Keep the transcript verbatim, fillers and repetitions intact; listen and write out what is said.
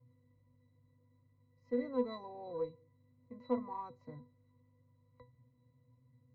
Сиреноголовый. Информация.